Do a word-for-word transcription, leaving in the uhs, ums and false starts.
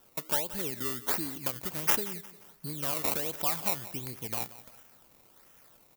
có thể điều trị bằng thuốc kháng sinh, nhưng nó sẽ phá hỏng kỳ nghịch của bạn.